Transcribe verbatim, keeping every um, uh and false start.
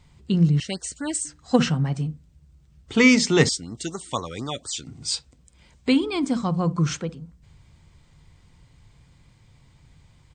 انگلیش اکسپرس خوش آمدین. Please listen to the following options. به این انتخاب‌ها گوش بدین.